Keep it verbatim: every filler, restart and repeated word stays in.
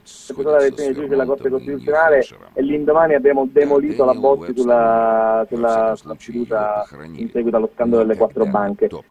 la lezione di giudice della Corte Costituzionale e l'indomani abbiamo demolito la Bossi sulla, sulla, sulla fiducia in seguito allo scandalo delle quattro banche.